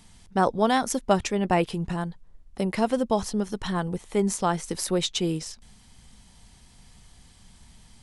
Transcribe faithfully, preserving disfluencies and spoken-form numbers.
Melt one ounce of butter in a baking pan, then cover the bottom of the pan with thin slices of Swiss cheese.